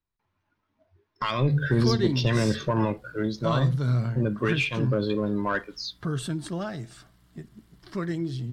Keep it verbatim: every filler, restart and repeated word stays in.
Alan Cruz became an informal cruise line in the British and Brazilian markets. Person's life. It, footings,